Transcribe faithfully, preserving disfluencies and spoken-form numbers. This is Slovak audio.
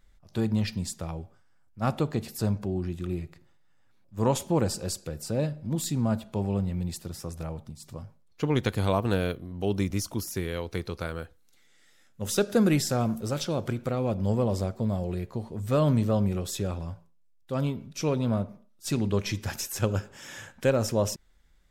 A to je dnešný stav. Na to, keď chcem použiť liek v rozpore s es pé cé, musím mať povolenie ministerstva zdravotníctva. Čo boli také hlavné body diskusie o tejto téme? No v septembri sa začala pripravovať novela zákona o liekoch, veľmi, veľmi rozsiahla. To ani človek nemá silu dočítať celé. Teraz vlastne